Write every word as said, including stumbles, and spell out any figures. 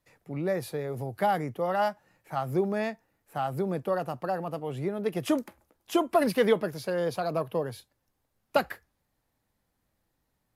που λες δοκάρι τώρα, θα δούμε, θα δούμε τώρα τα πράγματα πώς γίνονται και τσουπ, τσουπ παίρνεις και δύο παίκτες σε σαράντα οκτώ ώρες. Τακ.